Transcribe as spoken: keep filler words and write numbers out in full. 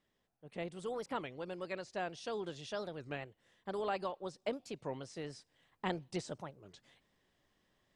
Okay, it was always coming. Women were going to stand shoulder to shoulder with men. And all I got was empty promises and disappointment.